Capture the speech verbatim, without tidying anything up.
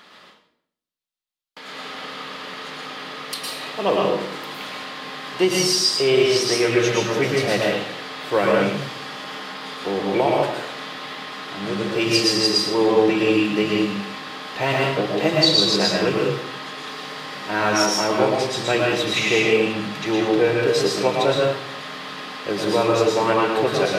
Hello. This is the original printhead frame or block, and the other pieces will be the pen or pencil assembly, as I wanted to make this machine dual purpose, as plotter as well as a vinyl cutter.